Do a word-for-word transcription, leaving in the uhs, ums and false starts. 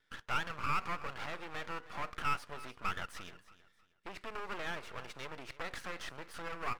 deinem Hardrock- und Heavy-Metal-Podcast-Musikmagazin. Ich bin Uwe Lerch und ich nehme dich backstage mit zu den Rock